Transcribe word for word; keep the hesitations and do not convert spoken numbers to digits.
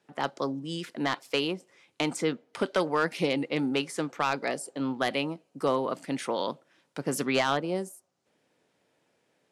that belief and that faith and to put the work in and make some progress in letting go of control. Because the reality is,